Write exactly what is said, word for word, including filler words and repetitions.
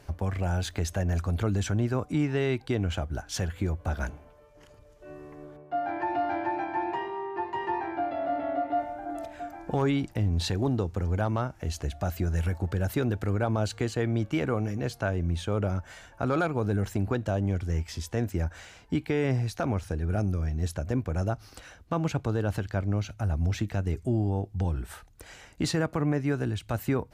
Porras, que está en el control de sonido, y de quien nos habla, Sergio Pagán. Hoy, en segundo programa, este espacio de recuperación de programas que se emitieron en esta emisora a lo largo de los cincuenta años de existencia y que estamos celebrando en esta temporada, vamos a poder acercarnos a la música de Hugo Wolf. Y será por medio del espacio